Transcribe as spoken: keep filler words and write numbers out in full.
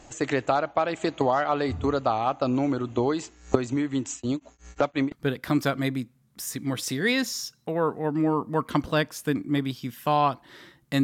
secretária para efetuar a leitura da ata número dois, dois mil e vinte e cinco da primeira. But it comes out maybe more serious or or more more complex than maybe he thought.